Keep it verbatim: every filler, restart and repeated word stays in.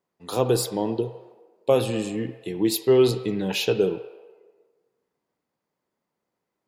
Grabesmond, Pazuzu et Whispers in a Shadow.